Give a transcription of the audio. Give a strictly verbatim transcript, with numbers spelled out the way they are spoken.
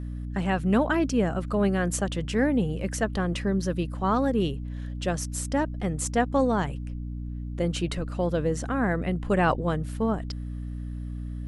I have no idea of going on such a journey except on terms of equality, just step and step alike. Then she took hold of his arm and put out one foot.